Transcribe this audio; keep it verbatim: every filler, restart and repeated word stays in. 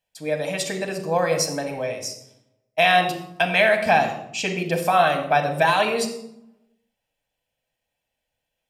So we have a history that is glorious in many ways. And America should be defined by the values